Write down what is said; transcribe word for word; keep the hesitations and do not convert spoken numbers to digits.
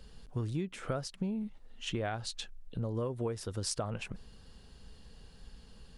"Will you trust me?" she asked, in the low voice of astonishment.